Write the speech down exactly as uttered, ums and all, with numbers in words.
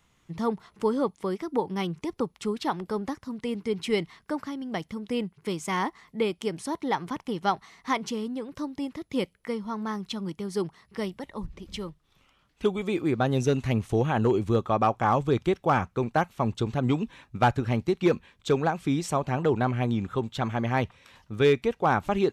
Truyền thông phối hợp với các bộ ngành tiếp tục chú trọng công tác thông tin tuyên truyền, công khai minh bạch thông tin về giá để kiểm soát lạm phát kỳ vọng, hạn chế những thông tin thất thiệt gây hoang mang cho người tiêu dùng, gây bất ổn thị trường. Thưa quý vị, Ủy ban Nhân dân thành phố Hà Nội vừa có báo cáo về kết quả công tác phòng chống tham nhũng và thực hành tiết kiệm, chống lãng phí sáu tháng đầu năm hai nghìn không trăm hai mươi hai. Về kết quả phát hiện